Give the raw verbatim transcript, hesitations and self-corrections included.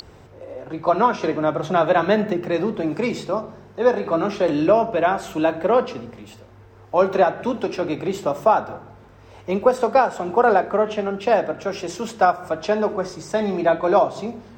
eh, riconoscere che una persona ha veramente creduto in Cristo deve riconoscere l'opera sulla croce di Cristo, oltre a tutto ciò che Cristo ha fatto. E in questo caso ancora la croce non c'è, perciò Gesù sta facendo questi segni miracolosi